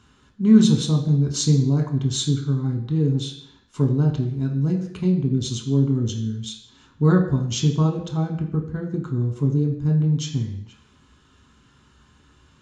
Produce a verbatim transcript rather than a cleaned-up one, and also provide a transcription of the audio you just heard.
News of something that seemed likely to suit her ideas for Letty at length came to Missus Wardour's ears, whereupon she thought it time to prepare the girl for the impending change.